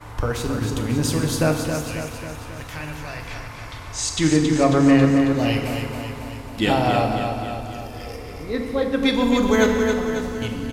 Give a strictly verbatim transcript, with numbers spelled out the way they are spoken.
person who's doing this sort of stuff, stuff, stuff, stuff, the kind of like student government, like, yeah, uh, yeah, yeah, yeah, yeah. It's like the people who would wear, wear, wear